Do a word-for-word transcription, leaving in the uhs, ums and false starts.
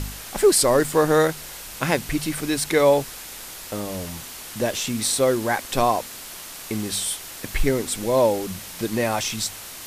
I feel sorry for her. I have pity for this girl, um, that she's so wrapped up in this appearance world that now she's